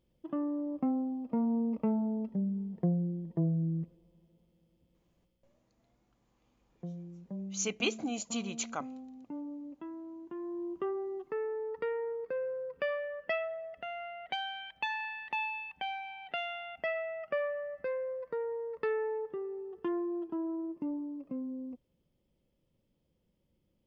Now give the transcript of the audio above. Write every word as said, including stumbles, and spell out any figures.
Все песни истеричка.